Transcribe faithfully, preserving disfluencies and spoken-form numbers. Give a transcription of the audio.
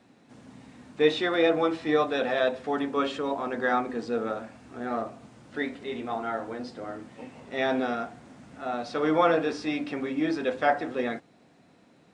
This year we had one field that had forty bushel on the ground because of a, you know, a freak eighty mile an hour windstorm. And uh, uh, so we wanted to see, can we use it effectively on